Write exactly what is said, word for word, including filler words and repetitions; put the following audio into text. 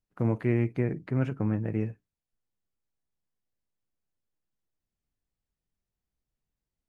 Como que, que, ¿qué me recomendarías?